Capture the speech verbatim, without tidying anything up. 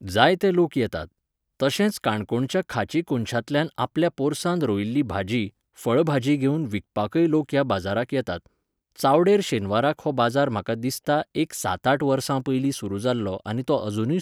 जायते लोक येतात. तशेंच काणकोणच्या खाची कोनशांतल्यान आपल्या पोरसांत रोयिल्ली भाजी, फळभाजी घेवन विकपाकय लोक ह्या बाजाराक येतात. चावडेर शेनवाराक हो बाजार म्हाका दिसता एक सात आठ वर्सां पयलीं सुरू जाल्लो आनी तो अजुनूय